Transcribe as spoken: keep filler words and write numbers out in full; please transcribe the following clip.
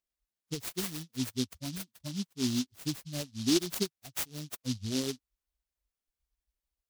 Christine is the twenty twenty-three Cincinnati Leadership Excellence Award